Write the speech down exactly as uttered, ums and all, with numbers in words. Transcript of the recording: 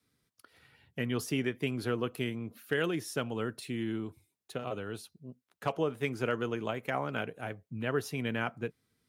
And you'll see that things are looking fairly similar to, to others. A couple of the things that I really like, Alan, I, I've never seen an app that